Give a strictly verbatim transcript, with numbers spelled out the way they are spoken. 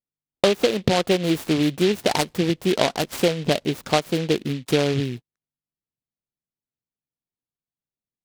Also important is to reduce the activity or action that is causing the injury.